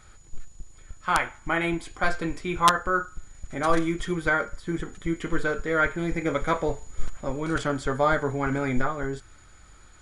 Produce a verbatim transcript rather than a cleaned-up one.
Hi, my name's Preston T. Harper, and all YouTubers out, YouTubers out there, I can only think of a couple of winners on Survivor who won a million dollars.